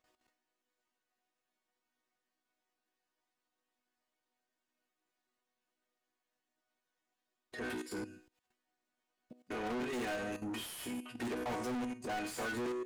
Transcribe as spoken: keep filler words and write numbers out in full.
Tabii tabii. Ya öyle yani bir, bir adım yani sadece